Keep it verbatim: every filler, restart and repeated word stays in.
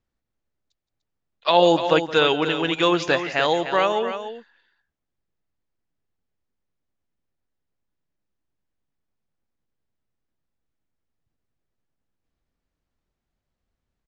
Oh, like the when when he goes to hell, bro.